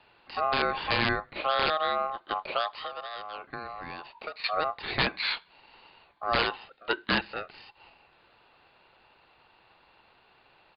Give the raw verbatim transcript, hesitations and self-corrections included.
Condition planning and creativity in your movies constitutes with the essence